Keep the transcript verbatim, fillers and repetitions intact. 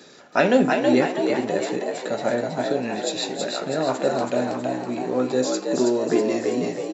I know I know we have to get it effort because I also need to see, but you know after some time we all just grow a bit lazy.